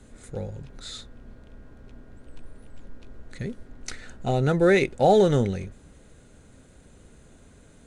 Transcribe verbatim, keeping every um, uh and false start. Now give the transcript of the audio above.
frogs. Okay. Uh, number eight, all and only.